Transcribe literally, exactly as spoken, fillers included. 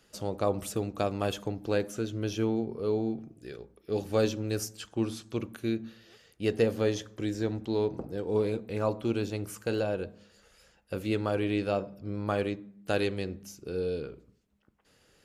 são, acabam por ser um bocado mais complexas, mas eu, eu, eu, eu revejo-me nesse discurso porque, e até vejo que, por exemplo, ou em, em alturas em que se calhar havia maioritariamente uh,